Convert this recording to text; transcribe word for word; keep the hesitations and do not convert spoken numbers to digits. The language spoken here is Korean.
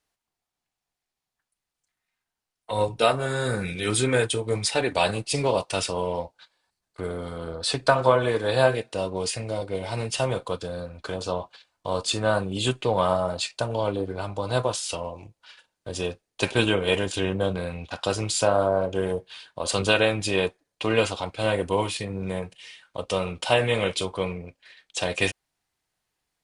어, 나는 요즘에 조금 살이 많이 찐 것 같아서 그 식단 관리를 해야겠다고 생각을 하는 참이었거든. 그래서 어, 지난 이 주 동안 식단 관리를 한번 해봤어. 이제 대표적으로 예를 들면은 닭가슴살을 어, 전자레인지에 돌려서 간편하게 먹을 수 있는 어떤 타이밍을 조금 잘